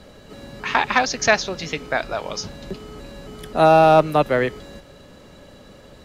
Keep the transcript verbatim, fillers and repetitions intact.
How, how successful do you think that that was? Um, not very.